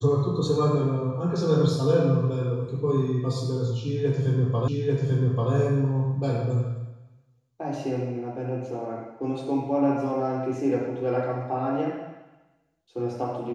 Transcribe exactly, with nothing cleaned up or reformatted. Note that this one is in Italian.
Soprattutto se vai per anche se vai per Salerno è bello, perché poi passi per la Sicilia, ti fermi a Pale ti fermi a Palermo, bello, bello. Eh sì, è una bella zona. Conosco un po' la zona anche sì, appunto della Campania. Sono stato